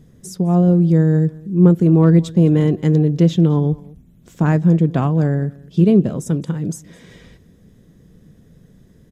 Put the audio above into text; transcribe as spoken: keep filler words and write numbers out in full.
swallow your monthly mortgage payment and an additional five hundred dollars heating bill sometimes.